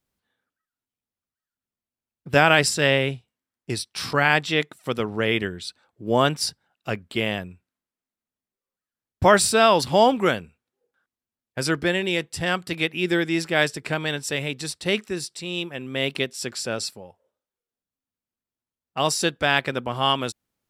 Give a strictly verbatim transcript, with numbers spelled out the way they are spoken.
That, I say, is tragic for the Raiders once again. Parcells, Holmgren. Has there been any attempt to get either of these guys to come in and say, hey, just take this team and make it successful? I'll sit back in the Bahamas